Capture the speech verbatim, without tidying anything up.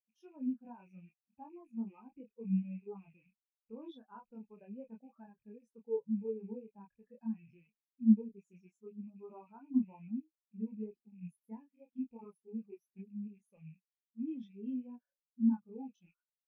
Вчила їх разом та назвала під одну владу. Той же автор подає таку характеристику бойової тактики андів. Битися зі своїми ворогами вони люблять у місцях, які поросли густим лісом, в міжгір'ях, на кручах,